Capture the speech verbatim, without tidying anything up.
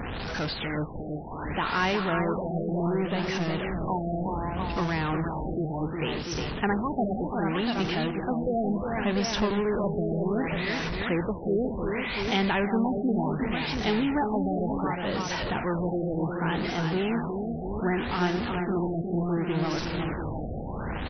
coaster that I rode as long as I could all around the United States. And I had that opportunity because I was totally aboard, played the flute, and I was in my T-One. And we went a lot of places that were really, really fun. And we went on some moving roller coasters.